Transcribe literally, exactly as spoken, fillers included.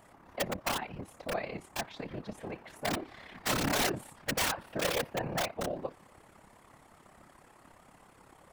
ever buy his toys. Actually, he just licks them, and there's about three of them. They all look